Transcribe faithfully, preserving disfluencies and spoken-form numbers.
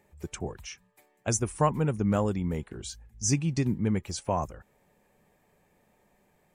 the torch. As the frontman of the Melody Makers, Ziggy didn't mimic his father.